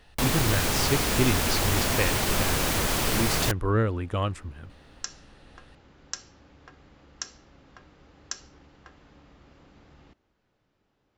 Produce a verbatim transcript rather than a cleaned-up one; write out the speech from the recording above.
Even that sick giddiness in his bed had, at least temporarily, gone from him.